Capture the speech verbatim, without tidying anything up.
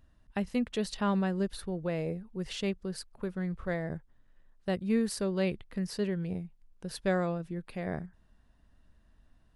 I think just how my lips will weigh, with shapeless, quivering prayer, that you so late consider me the sparrow of your care.